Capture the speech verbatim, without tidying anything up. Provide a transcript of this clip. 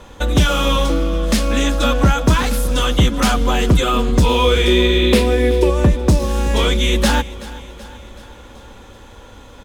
Легко пропасть, но не пропадем. Ой, ой, ой, ой, гитара.